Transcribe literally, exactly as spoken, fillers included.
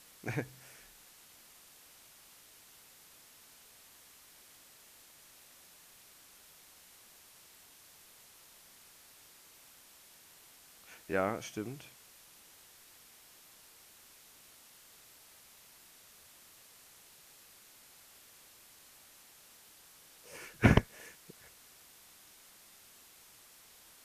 Ja, stimmt.